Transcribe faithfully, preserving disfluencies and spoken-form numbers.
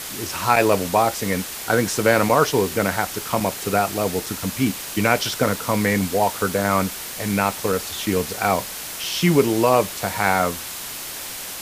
is high-level boxing, and I think Savannah Marshall is going to have to come up to that level to compete. You're not just going to come in, walk her down, and knock Claressa Shields out. She would love to have